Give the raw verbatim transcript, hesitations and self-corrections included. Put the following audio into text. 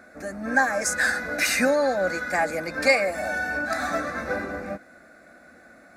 The nice, pure Italian girl.